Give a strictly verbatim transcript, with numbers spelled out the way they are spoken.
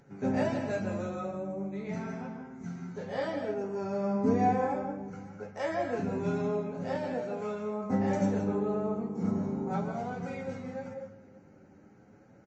The end of the road, yeah. The end of the road, yeah. The end of the road, the end of the road, the end of the road. I wanna be with you.